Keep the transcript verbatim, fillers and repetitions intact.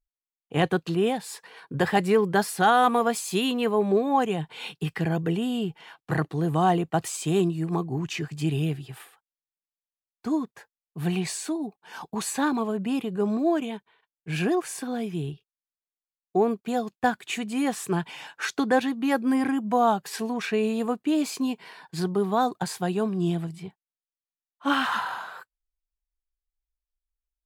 Этот лес доходил до самого синего моря, и корабли проплывали под сенью могучих деревьев. Тут, в лесу, у самого берега моря, жил соловей. Он пел так чудесно, что даже бедный рыбак, слушая его песни, забывал о своем неводе. Ах!